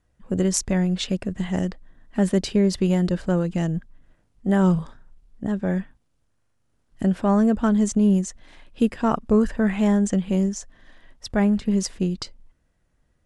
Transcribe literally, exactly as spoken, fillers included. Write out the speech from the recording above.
with a despairing shake of the head, as the tears began to flow again. "No, never." And falling upon his knees, he caught both her hands in his, sprang to his feet,